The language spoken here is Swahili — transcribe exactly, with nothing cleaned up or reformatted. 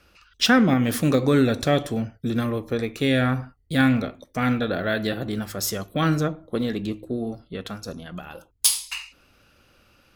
Chama amefunga goli la tatu linalopelekea Yanga kupanda daraja hadi nafasi ya kwanza kwenye ligi kuu ya Tanzania bara.